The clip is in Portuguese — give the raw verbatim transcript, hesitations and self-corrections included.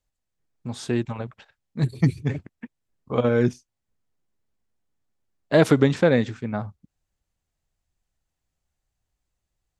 Não sei, não lembro. Mas. É, foi bem diferente o final.